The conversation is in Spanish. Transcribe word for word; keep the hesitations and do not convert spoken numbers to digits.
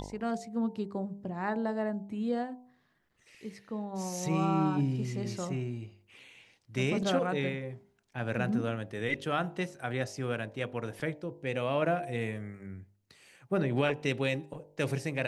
pusieron así como que comprar la garantía. Es como, ah, ¿qué es Sí, eso? sí. Lo De encuentro hecho, aberrante. eh, aberrante Ujú. totalmente. De hecho, antes habría sido garantía por defecto, pero ahora, em, bueno, igual te pueden, te ofrecen